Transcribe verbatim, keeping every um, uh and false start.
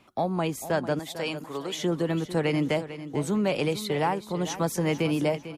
on Mayıs'ta Danıştay'ın kuruluş yıl dönümü töreninde uzun ve eleştirel konuşması nedeniyle